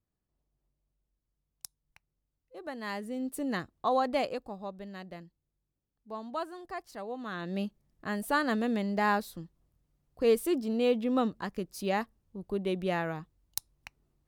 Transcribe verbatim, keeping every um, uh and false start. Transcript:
Ebɛn adze nti na ɔwɔ dɛ ekɔ hɔ benadan. Bɔ mbɔdzen ka kyerɛ wo maame ansaana memenda aso. Kwesi gye n'edwuma mu akatua wɔ kuda biara.